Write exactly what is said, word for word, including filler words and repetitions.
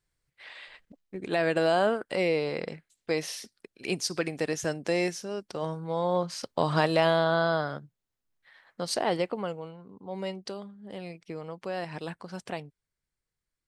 La verdad, eh, pues in- súper interesante eso. De todos modos, ojalá, no sé, haya como algún momento en el que uno pueda dejar las cosas tranquilas